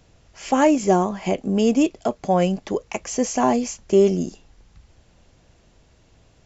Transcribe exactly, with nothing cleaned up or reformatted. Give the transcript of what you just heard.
Faizal had made it a point to exercise daily